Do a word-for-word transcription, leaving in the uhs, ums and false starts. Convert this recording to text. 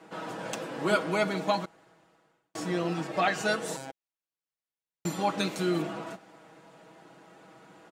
We've, we've been pumping see on these biceps. Important to